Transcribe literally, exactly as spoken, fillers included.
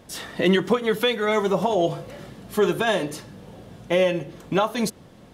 and you're putting your finger over the hole for the vent and nothing's